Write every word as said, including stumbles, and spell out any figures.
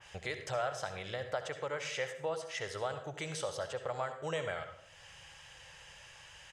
संकेत थळार सांगिल्लें ताचे परस शेफबॉस शेझवान कुकिंग सॉसाचें प्रमाण उणें मेळ्ळां.